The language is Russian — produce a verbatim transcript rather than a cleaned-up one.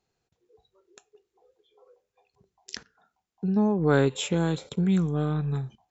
новая часть милана